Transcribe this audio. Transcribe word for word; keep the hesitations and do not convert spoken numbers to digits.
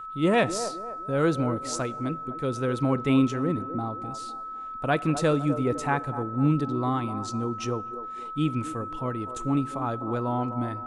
Yes, there is more excitement because there is more danger in it, Malchus. But I can tell you the attack of a wounded lion is no joke, even for a party of twenty-five well-armed men.